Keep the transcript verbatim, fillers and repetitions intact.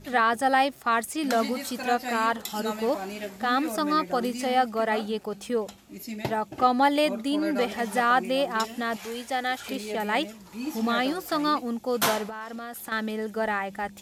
राजालाई फारसी लघुचित्रकारहरूको कामसँग परिचय गराइएको थियो र कमलेद्दिन बेहजादले आफ्ना दुईजना शिष्यलाई हुमायूँसँग उनको दरबारमा सामेल गराएका थिए।